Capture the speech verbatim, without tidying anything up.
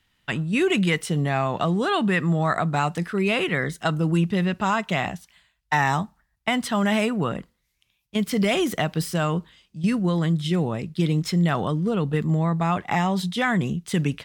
I want you to get to know a little bit more about the creators of the We Pivot podcast, Al and Tona Haywood. In today's episode, you will enjoy getting to know a little bit more about Al's journey to become